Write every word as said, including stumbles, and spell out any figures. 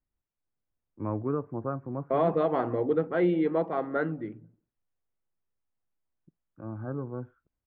موجودة في مطاعم في مصر اه دي؟ طبعا موجودة في اي مطعم مندي. اه حلو بس.